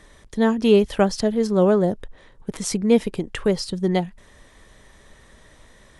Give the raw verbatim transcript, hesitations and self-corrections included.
Thénardier thrust out his lower lip with a significant twist of the neck.